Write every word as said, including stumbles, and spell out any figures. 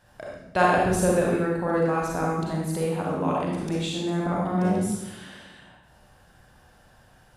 that episode that we recorded last Valentine's Day had a lot of information there about hormones.